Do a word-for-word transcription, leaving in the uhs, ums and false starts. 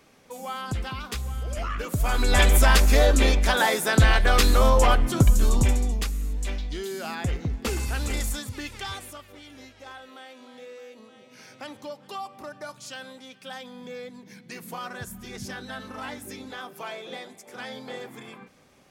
The farmlands are chemicalized and I don't know what to do. Yeah, I, and this is because of illegal mining and cocoa production declining, deforestation and rising of violent crime every